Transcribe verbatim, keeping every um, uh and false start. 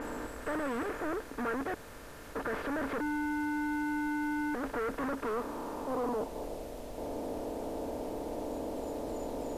తన year phone మంట customer కోర్టులకు